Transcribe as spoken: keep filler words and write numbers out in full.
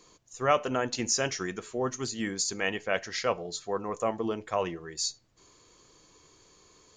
Throughout the nineteenth century, the forge was used to manufacture shovels for Northumberland collieries.